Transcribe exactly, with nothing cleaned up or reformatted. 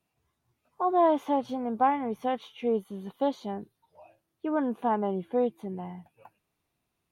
Although searching in binary search trees is efficient, you wouldn't find many fruits in there.